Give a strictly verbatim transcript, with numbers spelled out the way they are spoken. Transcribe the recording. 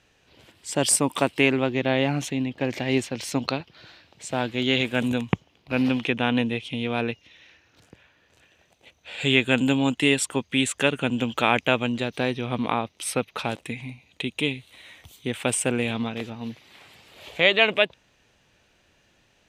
सरसों का तेल वगैरह यहाँ से ही निकलता है। ये सरसों का साग है। ये है गंदम, गंदम के दाने देखें ये वाले, ये गंदम होती है। इसको पीस कर गंदम का आटा बन जाता है जो हम आप सब खाते हैं। ठीक है, ये फसल है हमारे गांव में। है जनपद